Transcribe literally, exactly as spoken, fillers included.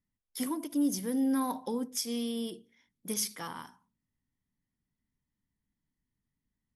基本的に自分のお家でしか